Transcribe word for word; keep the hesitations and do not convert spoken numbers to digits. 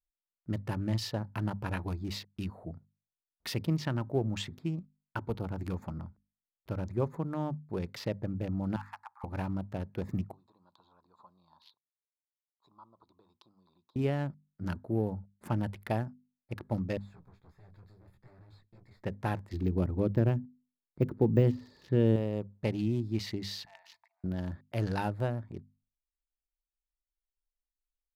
με τα μέσα αναπαραγωγής ήχου. Ξεκίνησα να ακούω μουσική από το ραδιόφωνο. Το ραδιόφωνο που εξέπεμπε μονάχα τα προγράμματα του Εθνικού Ιδρύματος Ραδιοφωνίας. Θυμάμαι από την παιδική μου ηλικία να ακούω φανατικά εκπομπές όπως το Θέατρο της Δευτέρας ή της Τετάρτης λίγο αργότερα, εκπομπές ε, περιήγησης στην Ελλάδα,